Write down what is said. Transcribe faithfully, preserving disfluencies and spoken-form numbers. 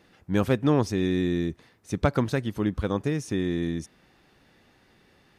Mais en fait, non, c'est, c'est pas comme ça qu'il faut lui présenter. C'est...